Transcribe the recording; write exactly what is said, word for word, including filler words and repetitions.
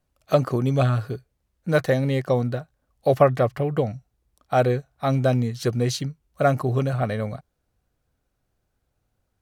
आंखौ निमाहा हो, नाथाय आंनि एकाउन्टआ अभारड्राफ्टआव दं आरो आं दाननि जोबनायसिम रांखौ होनो हानाय नङा।